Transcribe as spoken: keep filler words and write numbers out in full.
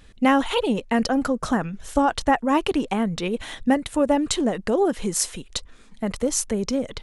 Now Henny and Uncle Clem thought that Raggedy Andy meant for them to let go of his feet, and this they did.